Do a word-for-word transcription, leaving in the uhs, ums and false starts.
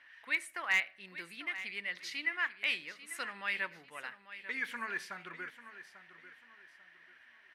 Questo è Indovina chi viene al cinema e io sono Moira Bubola. E io sono Alessandro Bertone.